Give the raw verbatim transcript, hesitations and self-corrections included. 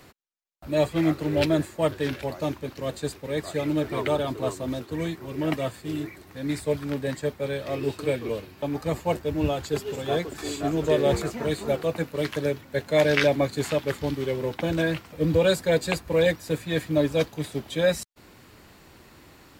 Ne aflăm într-un moment foarte important pentru acest proiect și anume predarea amplasamentului, urmând a fi emis ordinul de începere al lucrărilor. Am lucrat foarte mult la acest proiect și nu doar la acest proiect, ci la toate proiectele pe care le-am accesat pe fonduri europene. Îmi doresc ca acest proiect să fie finalizat cu succes.